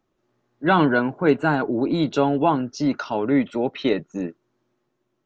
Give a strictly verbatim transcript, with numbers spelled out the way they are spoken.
让人会在无意中忘记考虑左撇子。